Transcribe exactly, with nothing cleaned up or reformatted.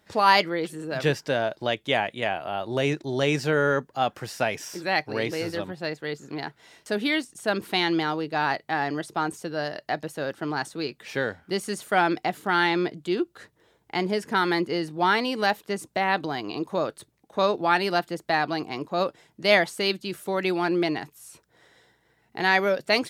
Applied racism. Just uh, like, yeah, yeah, uh, la- laser uh, precise Exactly, racism. laser precise racism, yeah. So here's some fan mail we got uh, in response to the episode from last week. Sure. This is from Ephraim Duke, and his comment is, whiny leftist babbling, in quotes. Quote, whiny leftist babbling, end quote. There, saved you forty-one minutes. And I wrote, thanks